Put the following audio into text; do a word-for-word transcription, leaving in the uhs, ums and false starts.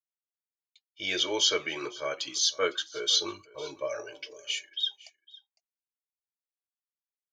He has also been the party's spokesperson on environmental issues.